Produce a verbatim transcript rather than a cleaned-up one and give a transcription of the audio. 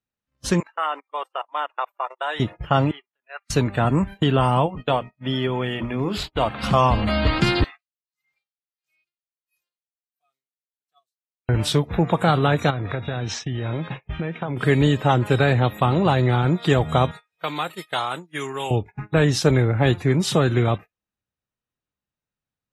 ซึ่งท่านก็สามารถรับฟังได้ทางอินเทอร์เน็ตเช่นกันที่ ลาว ดอท วี โอ เอ นิวส์ ดอท คอม เอิ้นสุขผู้ประกาศรายการกระจายเสียงในค่ำคืนนี้ท่านจะได้รับฟังรายงานเกี่ยวกับกรรมาธิการยุโรปได้เสนอให้ทุนช่วยเหลือ